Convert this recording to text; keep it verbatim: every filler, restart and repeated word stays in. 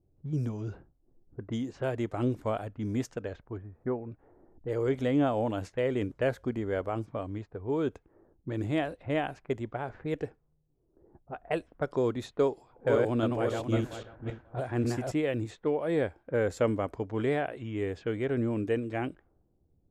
i noget. Fordi så er de bange for, at de mister deres position. Det er jo ikke længere under Stalin, der skulle de være bange for at miste hovedet. Men her, her skal de bare fedte. Og alt var gået i stå øh, under Brezjnev. Og han citerer en historie, øh, som var populær i øh, Sovjetunionen dengang.